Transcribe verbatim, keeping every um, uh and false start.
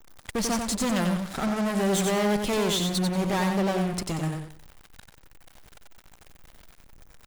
'Twas after dinner, on one of those rare occasions when they dined alone together.